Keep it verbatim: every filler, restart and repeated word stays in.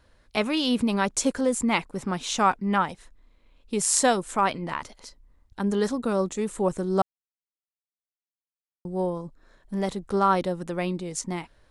Every evening I tickle his neck with my sharp knife. He is so frightened at it. And the little girl drew forth a long wall and let it glide over the reindeer's neck.